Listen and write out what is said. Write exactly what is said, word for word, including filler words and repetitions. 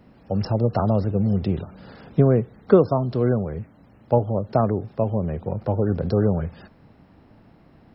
我们差不多达到这个目的了。因为各方都认为，包括大陆、包括美国、包括日本都认为